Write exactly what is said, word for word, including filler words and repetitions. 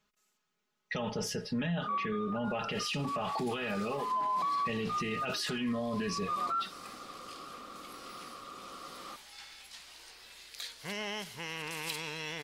Quant à cette mer que l'embarcation parcourait alors, elle était absolument déserte.